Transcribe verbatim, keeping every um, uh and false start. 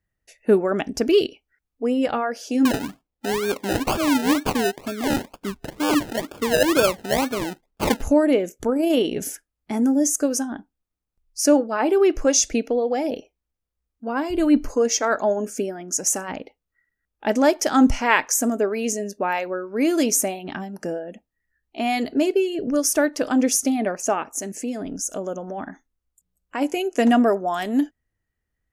who we're meant to be. We are human. We mentally need to connect, be confident, creative, loving, supportive, brave, and the list goes on. So why do we push people away? Why do we push our own feelings aside? I'd like to unpack some of the reasons why we're really saying I'm good, and maybe we'll start to understand our thoughts and feelings a little more. I think the number one